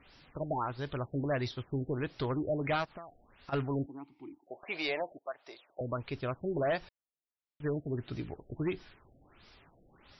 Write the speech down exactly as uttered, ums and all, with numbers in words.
La base per l'assemblea dei sostenitori elettori è legata al volontariato politico. Chi viene, chi partecipa ai banchetti all'assemblea, è un diritto di voto. Così